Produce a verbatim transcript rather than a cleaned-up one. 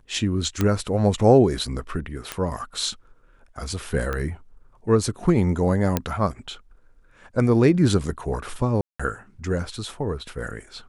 She was dressed almost always in the prettiest frocks, as a fairy or as a queen going out to hunt, and the ladies of the court followed her, dressed as forest fairies.